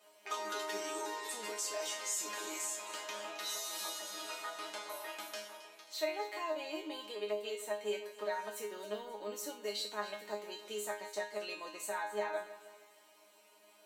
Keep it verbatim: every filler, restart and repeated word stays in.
ශ්‍රී ලංකාවේ මේ ගෙවිලගේ සතිය පුරාම සිදුවුණු උණුසුම් දේශපාලන තත්ත්වීති සාකච්ඡා කරලි මොදෙසා ආරම්භ